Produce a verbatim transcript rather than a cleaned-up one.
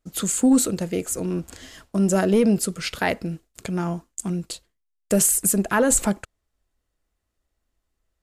zu Fuß unterwegs, um unser Leben zu bestreiten. Genau. Und das sind alles Faktoren.